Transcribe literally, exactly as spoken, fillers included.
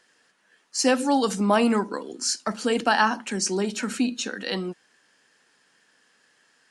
Several of the minor roles are played by actors later featured in